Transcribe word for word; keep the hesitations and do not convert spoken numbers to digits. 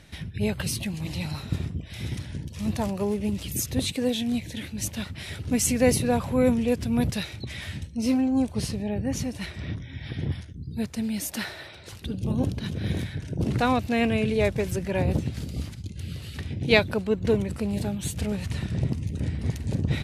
Я костюм одела. Вон там голубенькие цветочки даже в некоторых местах. Мы всегда сюда ходим летом это землянику собирать, да, Света? В это место. Тут болото. Там вот, наверное, Илья опять загорает. Якобы домик они там строят.